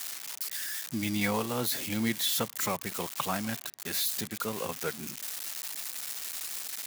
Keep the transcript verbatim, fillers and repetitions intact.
Mineola's humid subtropical climate is typical of the